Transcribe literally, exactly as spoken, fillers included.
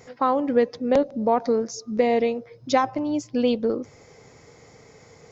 found with milk bottles bearing Japanese labels.